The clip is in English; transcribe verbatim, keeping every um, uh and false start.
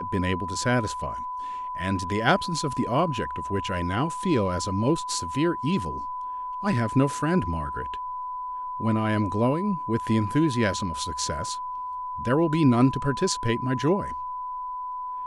been able to satisfy, and the absence of the object of which I now feel as a most severe evil, I have no friend, Margaret. When I am glowing with the enthusiasm of success, there will be none to participate my joy.